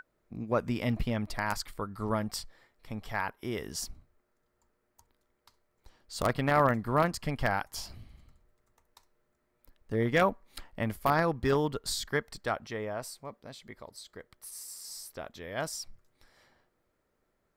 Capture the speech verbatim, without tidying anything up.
what the N P M task for grunt concat is. So I can now run grunt concat. There you go. And file build script.js. Whoop, that should be called scripts.js.